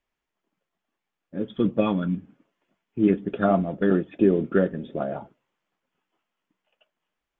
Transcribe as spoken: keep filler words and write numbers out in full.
As for Bowen, he has become a very skilled dragon slayer.